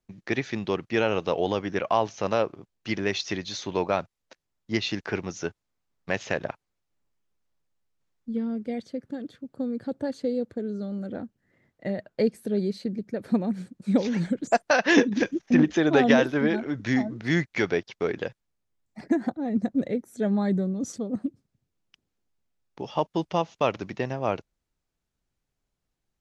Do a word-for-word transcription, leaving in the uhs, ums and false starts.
Gryffindor bir arada olabilir. Al sana birleştirici slogan. Yeşil kırmızı mesela. Ya gerçekten çok komik. Hatta şey yaparız onlara. Ee, ekstra yeşillikle falan yolluyoruz. Slytherin'e geldi mi Almasınlar. büyük, büyük göbek böyle. Aynen, ekstra maydanoz falan. Bu Hufflepuff vardı. Bir de ne vardı?